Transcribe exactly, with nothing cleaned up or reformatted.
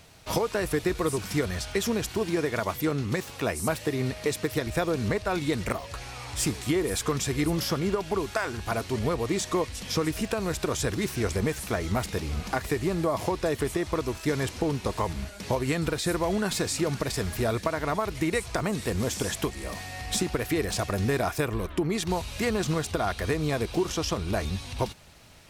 J F T Producciones es un estudio de grabación, mezcla y mastering especializado en metal y en rock. Si quieres conseguir un sonido brutal para tu nuevo disco, solicita nuestros servicios de mezcla y mastering accediendo a j f t producciones punto com o bien reserva una sesión presencial para grabar directamente en nuestro estudio. Si prefieres aprender a hacerlo tú mismo, tienes nuestra academia de cursos online o